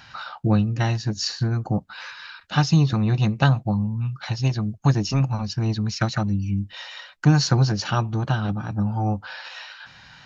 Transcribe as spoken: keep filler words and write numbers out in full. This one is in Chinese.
我应该是吃过，它是一种有点淡黄，还是一种或者金黄色的一种小小的鱼，跟手指差不多大吧，然后